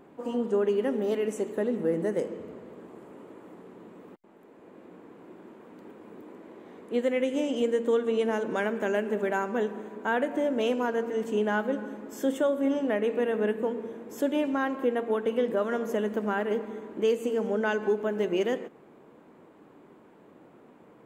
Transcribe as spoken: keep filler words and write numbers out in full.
King ஜோடியிடம் நேரடி செட்களில் வீழ்ந்தது. இதனிடையே இந்த தோல்வியினால் மனம் தளர்ந்து விடாமல் அடுத்து மே மாதத்தில் சீனாவில் சுஷோவில் நடைபெறவிருக்கும் சுடிர்மான் கிண்ண போட்டியில் கவனம் செலுத்துமாறு தேசிய முன்னாள் பூப்பந்து வீரர்